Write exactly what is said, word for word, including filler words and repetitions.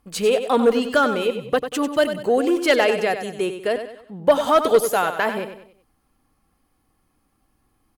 مجھے امریکہ میں بچوں پر گولی چلائی جاتی دیکھ کر بہت غصہ آتا ہے۔